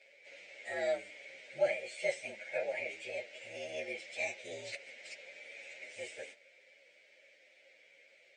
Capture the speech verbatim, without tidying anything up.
Um, boy, it's just incredible. Here's J F K, there's Jackie. There's the